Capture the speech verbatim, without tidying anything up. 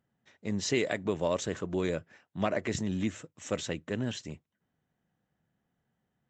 en sê ek bewaar sy gebooie, maar ek is nie lief vir sy kinders nie.